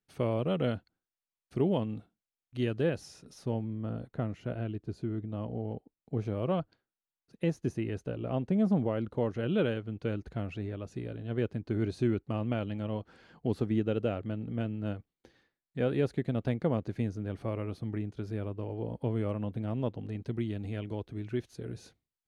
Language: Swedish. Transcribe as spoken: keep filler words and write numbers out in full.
förare från G D S som eh, kanske är lite sugna att, att köra S T C istället. Antingen som wildcards eller eventuellt kanske hela serien. Jag vet inte hur det ser ut med anmälningar och, och så vidare där. Men, men eh, jag, jag skulle kunna tänka mig att det finns en del förare som blir intresserade av, av att göra någonting annat om det inte blir en hel gatubil Drift Series.